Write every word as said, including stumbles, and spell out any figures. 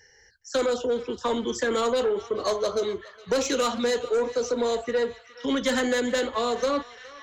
Sana sonsuz hamdü senalar olsun Allah'ım. Başı rahmet, ortası mağfiret, sonu cehennemden azat.